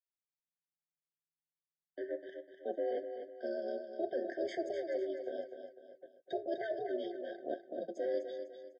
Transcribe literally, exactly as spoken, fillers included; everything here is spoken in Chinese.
我的呃，我本科设计是在一个中国大陆里面的，我我在